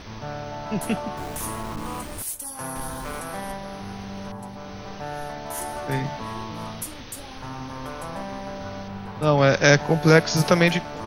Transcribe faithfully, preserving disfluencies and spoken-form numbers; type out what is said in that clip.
Não, é, é complexo também de